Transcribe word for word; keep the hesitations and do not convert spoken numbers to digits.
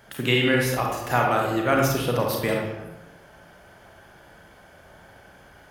för gamers att tävla i världens största dataspel.